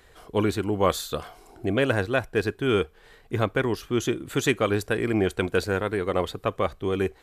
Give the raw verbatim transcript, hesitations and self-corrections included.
olisi luvassa, niin meillähän se lähtee se työ ihan perusfysikaalisista ilmiöistä, mitä siellä radiokanavassa tapahtuu. Eli